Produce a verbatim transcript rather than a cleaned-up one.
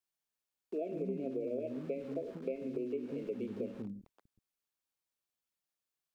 One Marina Boulevard, Bangkok Bank Building in the Beacon.